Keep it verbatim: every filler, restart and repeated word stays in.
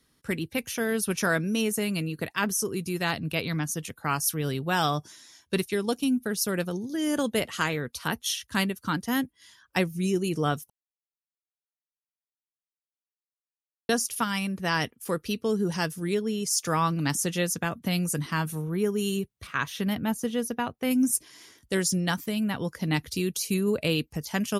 pretty pictures, which are amazing, and you could absolutely do that and get your message across really well. But if you're looking for sort of a little bit higher touch kind of content, I really love. Just find that for people who have really strong messages about things and have really passionate messages about things, there's nothing that will connect you to a potential